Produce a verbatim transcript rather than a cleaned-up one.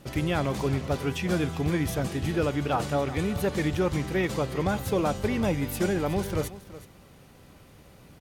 Pignano, con il patrocinio del comune di Sant'Egidio alla Vibrata, organizza per i giorni tre e quattro marzo la prima edizione della mostra